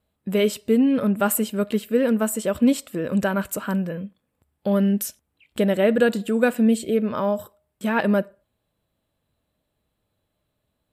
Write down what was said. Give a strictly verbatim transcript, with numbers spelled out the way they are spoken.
wer ich bin und was ich wirklich will und was ich auch nicht will und danach zu handeln. Und generell bedeutet Yoga für mich eben auch, ja, immer